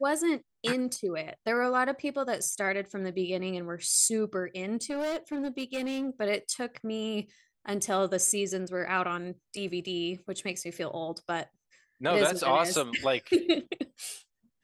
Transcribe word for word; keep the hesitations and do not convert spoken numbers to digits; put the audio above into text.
wasn't into it. There were a lot of people that started from the beginning and were super into it from the beginning, but it took me until the seasons were out on D V D, which makes me feel old, but no, that's awesome. Like